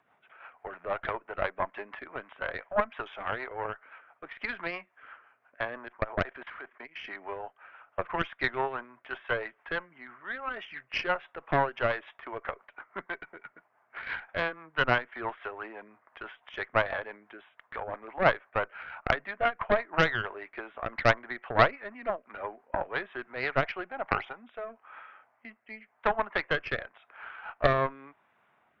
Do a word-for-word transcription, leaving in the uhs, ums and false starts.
or the coat that I bumped into and say, oh, I'm so sorry, or excuse me. And if my wife is with me, she will, of course, giggle and just say, Tim, you realize you just apologized to a coat. And then I feel silly and just shake my head and just go on with life. But I do that quite regularly because I'm trying to be polite, and you don't know always. It may have actually been a person, so you, you don't want to take that chance. Um,